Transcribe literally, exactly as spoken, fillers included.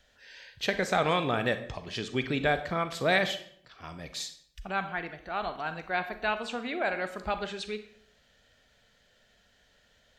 Check us out online at publishersweekly.com slash comics. And I'm Heidi McDonald. I'm the graphic novels review editor for Publishers Weekly.